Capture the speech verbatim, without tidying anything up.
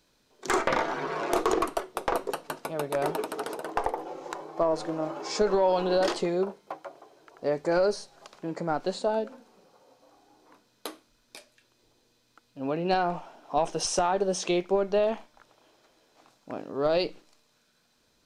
There we go. Ball's gonna should roll into that tube. There it goes. It's gonna come out this side. And what do you know? Off the side of the skateboard there, went right